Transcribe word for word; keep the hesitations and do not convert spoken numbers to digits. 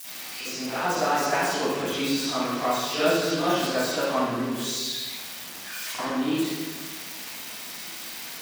Because in God's eyes, that's what put Jesus on the cross just as much as that stuff on the roofs. Our need